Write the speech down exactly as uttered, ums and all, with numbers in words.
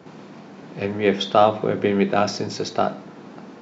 and we have staff who have been with us since the start